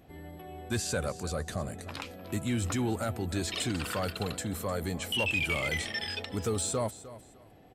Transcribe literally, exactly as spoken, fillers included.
This setup was iconic. It used dual Apple Disk two five point two five inch floppy drives with those soft